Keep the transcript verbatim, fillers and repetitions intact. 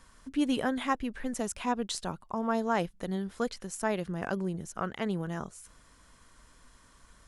Be the unhappy Princess Cabbage Stalk all my life than inflict the sight of my ugliness on anyone else.